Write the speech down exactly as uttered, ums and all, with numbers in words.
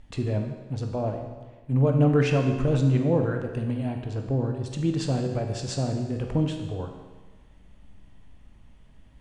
to them as a body, and what number shall be present in order that they may act as a board is to be decided by the society that appoints the board.